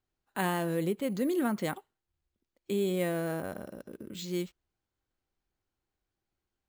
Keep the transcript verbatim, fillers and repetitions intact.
à, heu, l'été deux mille vingt et un et heu, j'ai